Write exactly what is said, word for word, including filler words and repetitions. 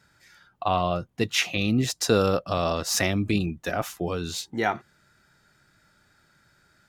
Uh, the change to uh, Sam being deaf was yeah